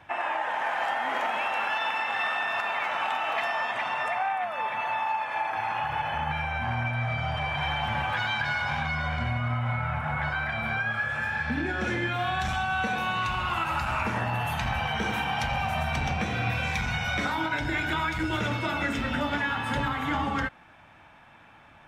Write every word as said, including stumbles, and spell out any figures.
You motherfuckers for coming out tonight, y'all.